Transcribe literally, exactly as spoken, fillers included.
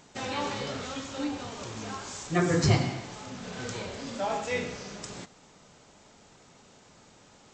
Number ten.